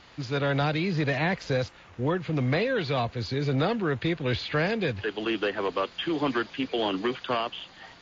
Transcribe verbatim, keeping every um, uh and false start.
that are not easy to access. Word from the mayor's office is a number of people are stranded. They believe they have about two hundred people on rooftops